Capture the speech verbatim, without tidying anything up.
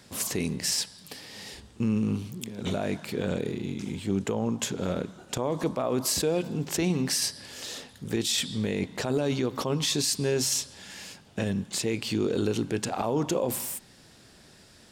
things. Mm, like uh, you don't uh, talk about certain things which may color your consciousness and take you a little bit out of